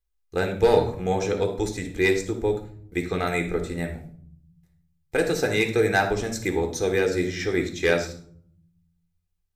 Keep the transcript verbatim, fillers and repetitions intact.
Len Boh môže odpustiť priestupok vykonaný proti nemu. Preto sa niektorí náboženskí vodcovia z Ježišových čias